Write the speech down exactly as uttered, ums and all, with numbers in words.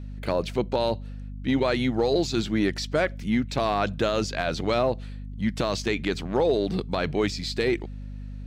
College football, B Y U rolls as we expect. Utah does as well. Utah State gets rolled by Boise State.